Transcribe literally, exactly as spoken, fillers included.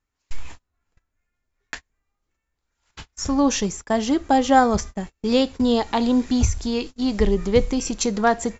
слушай, скажи пожалуйста, летние олимпийские игры две тысячи двадцать